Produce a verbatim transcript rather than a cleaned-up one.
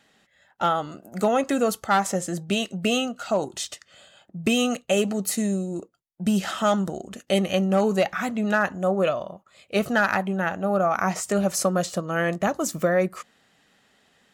Um, going through those processes, being, being coached, being able to be humbled and, and know that I do not know it all. If not, I do not know it all. I still have so much to learn. That was very